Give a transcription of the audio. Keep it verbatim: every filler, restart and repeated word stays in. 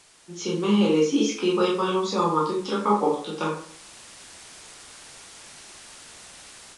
Andsin mehele siiski võimaluse oma tütrega kohtuda.